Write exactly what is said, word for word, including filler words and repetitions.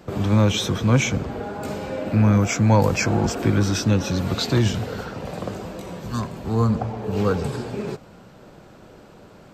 двенадцать часов ночи. Мы очень мало чего успели заснять из бэкстейджа. Ну, вон Владик.